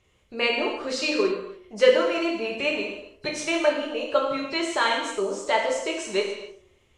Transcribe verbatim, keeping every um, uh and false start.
ਮੈਨੂੰ ਖੁਸ਼ੀ ਹੋਈ ਜਦੋਂ ਮੇਰੇ ਬੇਟੇ ਨੇ ਪਿਛਲੇ ਮਹੀਨੇ ਕੰਪਿਊਟਰ ਸਾਇੰਸ ਤੋਂ ਸਟੈਟਿਸਟਿਕਸ ਵਿੱਚ